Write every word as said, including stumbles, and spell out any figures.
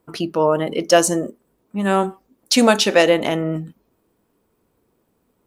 people and it, it doesn't, you know, too much of it. And, and